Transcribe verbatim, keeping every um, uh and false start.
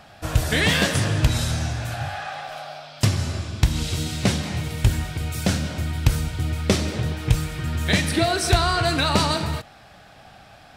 It goes on and on.